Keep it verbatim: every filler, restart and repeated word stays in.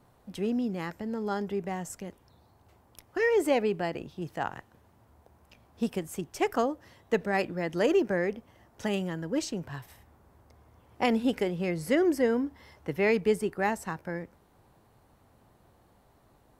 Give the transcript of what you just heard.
dreamy nap in the laundry basket. Where is everybody? He thought. He could see Tickle, the bright red ladybird, playing on the wishing puff. And he could hear Zoom Zoom, the very busy grasshopper,